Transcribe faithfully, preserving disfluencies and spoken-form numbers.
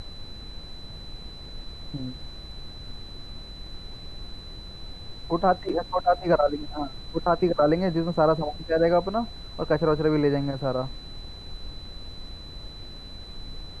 हुँ। छोटा हाथी अ, छोटा हाथी करा लेंगे, हाँ, छोटा हाथी करा लेंगे जिसमें सारा सामान भी आ जाएगा अपना और कचरा-वचरा भी ले जाएँगे सारा।